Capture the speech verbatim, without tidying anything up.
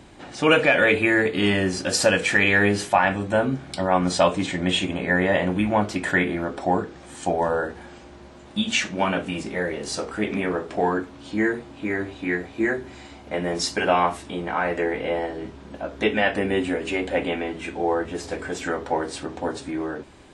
So what I've got right here is a set of trade areas, five of them, around the southeastern Michigan area, and we want to create a report for each one of these areas. So create me a report here, here, here, here, and then spit it off in either a, a bitmap image or a JPEG image or just a Crista Reports reports viewer.